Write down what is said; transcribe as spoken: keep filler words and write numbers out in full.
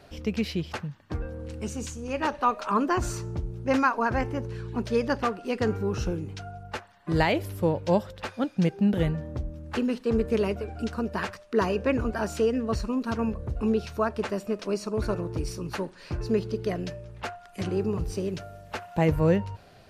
Echte Geschichten. Es ist jeder Tag anders, wenn man arbeitet, und jeder Tag irgendwo schön. Live vor Ort und mittendrin. Ich möchte mit den Leuten in Kontakt bleiben und auch sehen, was rundherum um mich vorgeht, dass nicht alles rosarot ist und so. Das möchte ich gern erleben und sehen. Bei Woll